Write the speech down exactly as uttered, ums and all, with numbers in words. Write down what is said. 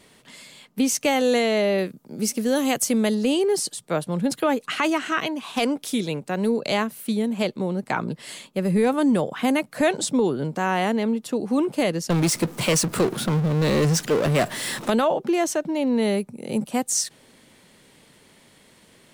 Vi skal, øh, vi skal videre her til Marlenes spørgsmål. Hun skriver, hej, jeg har en hankilling, der nu er fire og en halv måned gammel. Jeg vil høre, hvornår han er kønsmoden. Der er nemlig to hundkatte, som vi skal passe på, som hun øh, skriver her. Hvornår bliver sådan en, øh, en kat